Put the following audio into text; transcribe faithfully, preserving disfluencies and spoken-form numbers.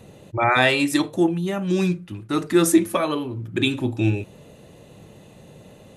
Mas eu comia muito. Tanto que eu sempre falo, brinco com